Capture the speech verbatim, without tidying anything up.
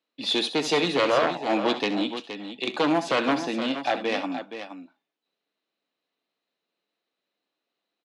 Il se spécialise alors en botanique et commence à l'enseigner à Berne.